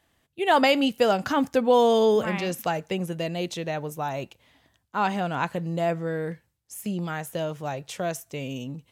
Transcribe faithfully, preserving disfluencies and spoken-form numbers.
you know, made me feel uncomfortable right. and just like things of that nature that was like, oh, hell no, I could never see myself like trusting